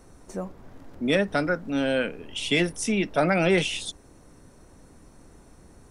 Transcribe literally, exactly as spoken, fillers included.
nge tanda shelsi tanda ngaye